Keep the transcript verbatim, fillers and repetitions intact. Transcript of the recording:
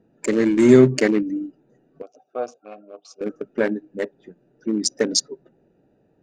Galileo Galilei was the first man to observe the planet Neptune through his telescope.